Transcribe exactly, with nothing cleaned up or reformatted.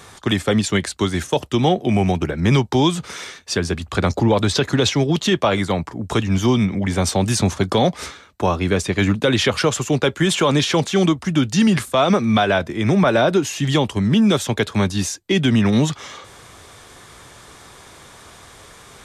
que les familles sont exposées fortement au moment de la ménopause. Si elles habitent près d'un couloir de circulation routier, par exemple, ou près d'une zone où les incendies sont fréquents. Pour arriver à ces résultats, les chercheurs se sont appuyés sur un échantillon de plus de dix mille femmes, malades et non malades, suivies entre mille neuf cent quatre-vingt-dix et deux mille onze.